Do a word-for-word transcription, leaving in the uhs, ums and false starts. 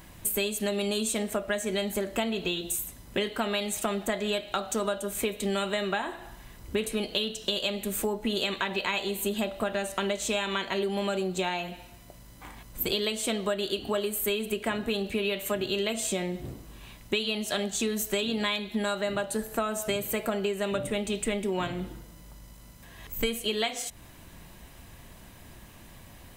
Says nomination for presidential candidates will commence from thirtieth October to fifth November between eight A M to four P M at the I E C headquarters under Chairman Ali Momorin Jai. The election body equally says the campaign period for the election begins on Tuesday, ninth November to Thursday, second December twenty twenty-one. This election